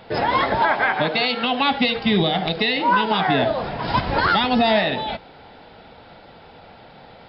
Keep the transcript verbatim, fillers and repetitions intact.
Ok, no mafia en Cuba, ok, no mafia. Vamos a ver.